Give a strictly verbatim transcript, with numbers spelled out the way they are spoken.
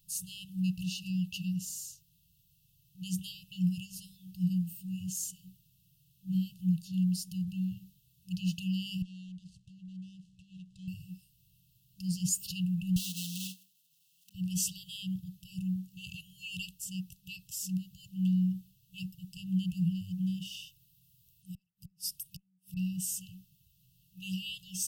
Снегами пришел час, neznámý horizont houfuje se, mávnutím zdobí, když doléhá do vplyvených pírkách, to ze středu domoviny a ve slaném operu je i můj Racek tak svobodný, jak okem nedohlédneš. Horkost troufá si, vyhání